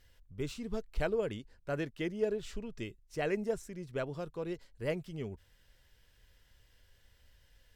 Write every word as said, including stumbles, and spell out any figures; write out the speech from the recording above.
বেশিরভাগ খেলোয়াড়ই তাদের কেরিয়ারের শুরুতে চ্যালেঞ্জার সিরিজ ব্যবহার করে র‍্যাঙ্কিংয়ে উঠতে।